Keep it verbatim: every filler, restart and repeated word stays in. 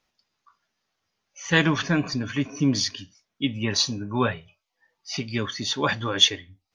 Taluft-a n tneflit timezgit i d-yersen deg wahil, tigawt tis waḥed u ɛecrin.